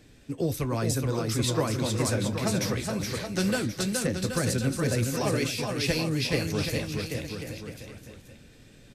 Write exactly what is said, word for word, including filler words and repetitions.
Authorise a military strike on his own country. The note said the President with a flourish changed everything.